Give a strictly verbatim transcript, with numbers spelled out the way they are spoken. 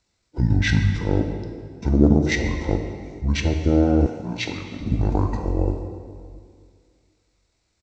ฮัลโหลสวัสดีครับธนวัฒน์รับสายครับไม่ทราบว่าบริษัทคุณอะไรครับ